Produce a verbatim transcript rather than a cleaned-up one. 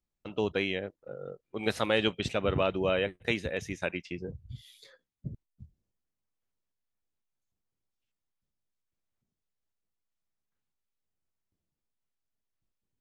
तो होता ही है, अ, उनका समय जो पिछला बर्बाद हुआ या कई ऐसी सारी चीजें।